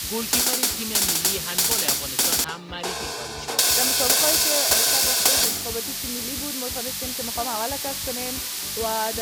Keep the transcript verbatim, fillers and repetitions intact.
گلکیپر تیم ملی هندبال افغانستان هم معرفی خواهید شد. در مسابقه که سر رفته انتخاباتی تیم ملی بود ما تونستیم که مقام اول کسب کنیم و